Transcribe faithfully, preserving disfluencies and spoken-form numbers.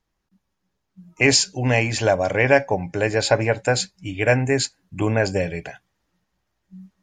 Es una isla barrera con playas abiertas y grandes dunas de arena.